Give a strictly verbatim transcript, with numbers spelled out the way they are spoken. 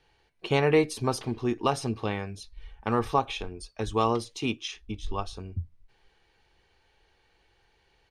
Candidates must complete lesson plans and reflections as well as teach each lesson.